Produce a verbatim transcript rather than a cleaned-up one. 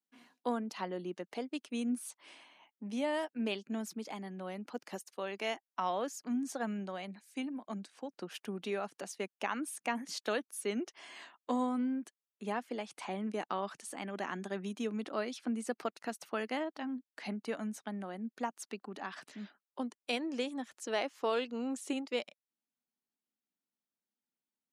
Und hallo liebe Pelvic Queens, wir melden uns mit einer neuen Podcast-Folge aus unserem neuen Film- und Fotostudio, auf das wir ganz, ganz stolz sind. Und ja, vielleicht teilen wir auch das ein oder andere Video mit euch von dieser Podcast-Folge, dann könnt ihr unseren neuen Platz begutachten. Und endlich, nach zwei Folgen, sind wir